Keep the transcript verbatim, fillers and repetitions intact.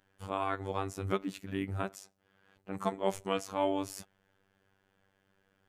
fragen, woran es denn wirklich gelegen hat, dann kommt oftmals raus,